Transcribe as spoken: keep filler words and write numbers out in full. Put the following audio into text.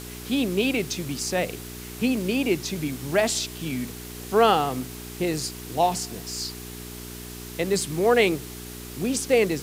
He needed to be saved. He needed to be rescued from his lostness. And this morning, we stand as